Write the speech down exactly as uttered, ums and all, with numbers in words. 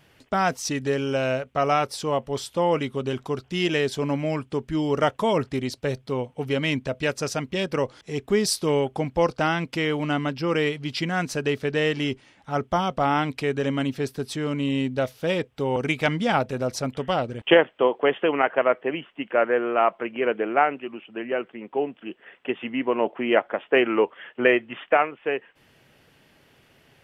spazi del Palazzo Apostolico, del cortile, sono molto più raccolti rispetto ovviamente a Piazza San Pietro, e questo comporta anche una maggiore vicinanza dei fedeli al Papa, anche delle manifestazioni d'affetto ricambiate dal Santo Padre. Certo, questa è una caratteristica della preghiera dell'Angelus, degli altri incontri che si vivono qui a Castello. Le distanze